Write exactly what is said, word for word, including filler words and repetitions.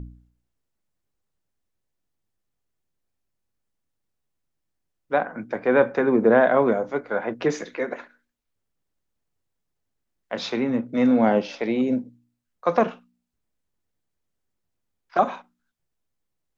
لا انت كده بتلوي دراع قوي على فكرة، هيتكسر كده. عشرين اتنين وعشرين. قطر. صح.